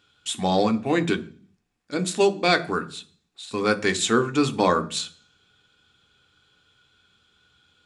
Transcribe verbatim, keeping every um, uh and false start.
small and pointed, and sloped backwards so that they served as barbs.